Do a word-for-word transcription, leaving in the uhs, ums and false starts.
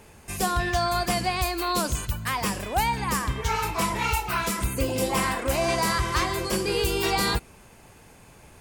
Solo debemos a la rueda. Rueda, rueda. Si la rueda algún día